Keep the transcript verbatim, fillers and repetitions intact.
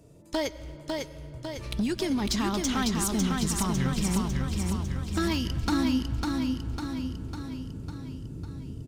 But, but, but, you give my child time to spend with his father, okay? I, I, I, I, I, I, I.